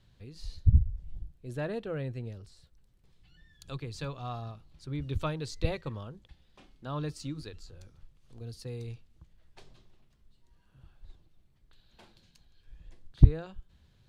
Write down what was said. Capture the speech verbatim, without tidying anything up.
Is that it or anything else? Okay, so uh, so we've defined a stare command. Now let's use it. So I'm gonna say clear